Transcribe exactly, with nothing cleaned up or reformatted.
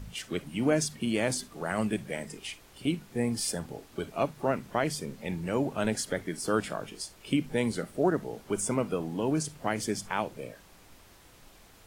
With U S P S Ground Advantage, keep things simple with upfront pricing and no unexpected surcharges. Keep things affordable with some of the lowest prices out there.